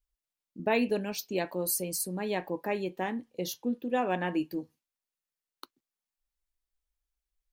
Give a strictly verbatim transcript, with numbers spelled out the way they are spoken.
Bai Donostiako zein Zumaiako kaietan eskultura bana ditu.